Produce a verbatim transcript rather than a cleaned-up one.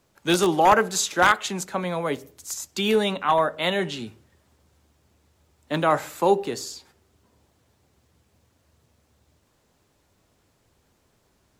There's a lot of distractions coming our way, stealing our energy and our focus.